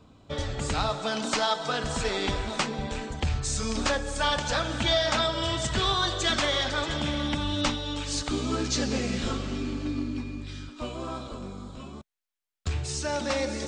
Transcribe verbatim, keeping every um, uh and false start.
सावन सा बरसे सूरज सा चमके हम स्कूल चले हम स्कूल चले हम सवेरे